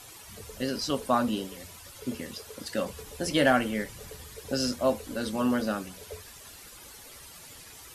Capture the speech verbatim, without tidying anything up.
Is it so foggy in here? Who cares? Let's go. Let's get out of here. This is... Oh, there's one more zombie.